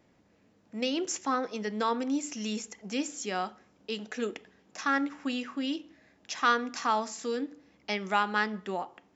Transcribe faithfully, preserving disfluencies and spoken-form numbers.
names found in the nominees' list this year include Tan Hwee Hwee Cham Tao Soon and Raman Daud